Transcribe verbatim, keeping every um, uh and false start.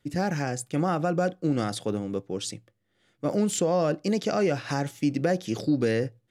تر هست که ما اول باید اونو از خودمون بپرسیم و اون سوال اینه که آیا هر فیدبکی خوبه